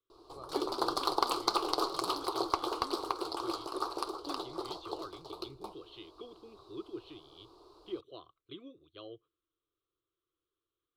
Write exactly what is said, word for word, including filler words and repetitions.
欢迎与九二零影音工作室沟通合作事宜，电话零五五幺。